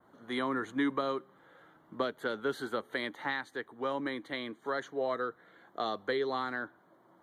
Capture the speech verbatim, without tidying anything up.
the owner's new boat. But uh, this is a fantastic, well-maintained freshwater uh, Bayliner